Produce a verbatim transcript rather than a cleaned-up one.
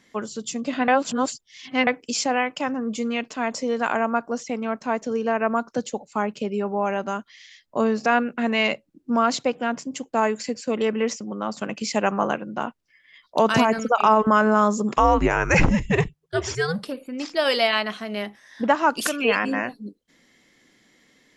doğrusu. Çünkü hani biliyorsunuz yani iş ararken hani junior title ile aramakla senior title ile aramak da çok fark ediyor bu arada. O yüzden hani maaş beklentini çok daha yüksek söyleyebilirsin bundan sonraki iş aramalarında. O Aynen title'ı öyle. alman lazım. Al yani. Tabii canım kesinlikle öyle yani hani. Bir de hakkın şey yani. değil.